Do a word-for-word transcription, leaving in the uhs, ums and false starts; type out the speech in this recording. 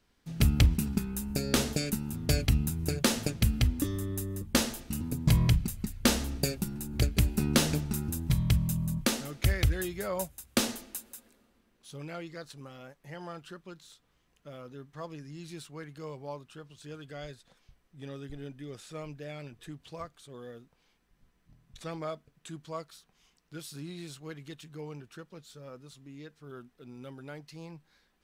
Okay, there you go. So now you got some uh, hammer-on triplets. Uh, they're probably the easiest way to go of all the triplets. The other guys, you know, they're going to do a thumb down and two plucks, or a thumb up, two plucks. This is the easiest way to get you going to triplets. Uh, this will be it for uh, number nineteen.